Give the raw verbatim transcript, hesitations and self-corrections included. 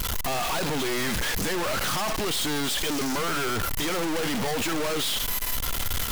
uh, I believe, they were accomplices in the murder. You know who Whitey Bulger was?